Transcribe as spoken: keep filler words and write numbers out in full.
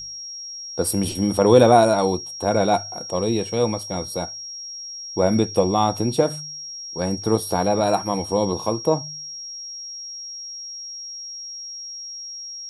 بس مش مفروله بقى او تتهرى، لا طريه شويه وماسكه نفسها. وبعدين بتطلعها تنشف، وبعدين ترص عليها بقى لحمه مفرومه بالخلطه.